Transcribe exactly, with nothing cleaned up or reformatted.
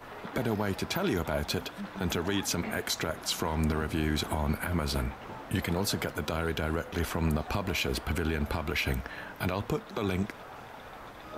better way to tell you about it than to read some extracts from the reviews on Amazon. You can also get the diary directly from the publishers, Pavilion Publishing, and I'll put the link